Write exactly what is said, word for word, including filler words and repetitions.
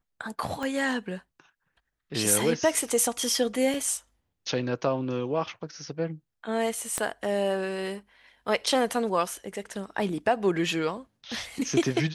Incroyable! Je Et euh, ouais, savais pas que c'était sorti sur D S. Chinatown War, je crois que ça s'appelle. Ouais, c'est ça. Euh... Ouais, Chinatown Wars, exactement. Ah, il est pas beau le jeu, hein? C'était vu,